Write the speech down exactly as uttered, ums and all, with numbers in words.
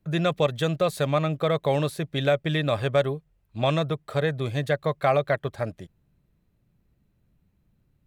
ଦିନ ପର୍ଯ୍ୟନ୍ତ ସେମାନଙ୍କର କୌଣସି ପିଲାପିଲି ନ ହେବାରୁ ମନଦୁଃଖରେ ଦୁହେଁଯାକ କାଳ କାଟୁଥାନ୍ତି ।